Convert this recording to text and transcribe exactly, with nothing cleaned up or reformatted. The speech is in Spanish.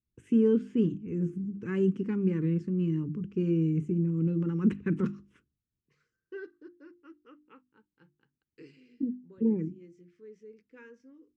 Sí o sí, es, hay que cambiar el sonido porque si no nos van a matar a todos. Bueno, Bueno, si ese fuese el caso,